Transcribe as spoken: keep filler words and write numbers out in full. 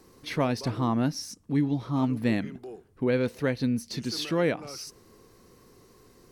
tries to harm us, we will harm them. Whoever threatens to destroy us